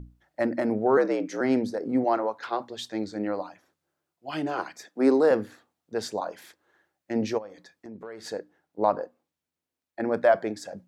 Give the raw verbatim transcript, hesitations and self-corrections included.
and, and worthy dreams that you want to accomplish things in your life. Why not? We live this life. Enjoy it. Embrace it. Love it. And with that being said,